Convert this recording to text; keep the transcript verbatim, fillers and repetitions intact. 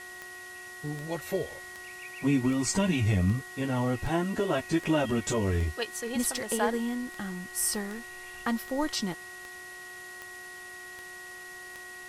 What for? We will study him in our Pan-Galactic Laboratory. Wait, so he's Mister from the Alien, um, sir, unfortunately...